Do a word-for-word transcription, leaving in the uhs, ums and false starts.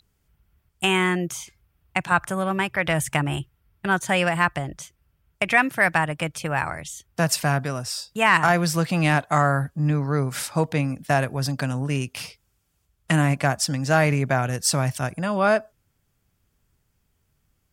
and I popped a little microdose gummy. And I'll tell you what happened. I drummed for about a good two hours. That's fabulous. Yeah. I was looking at our new roof, hoping that it wasn't going to leak. And I got some anxiety about it. So I thought, you know what?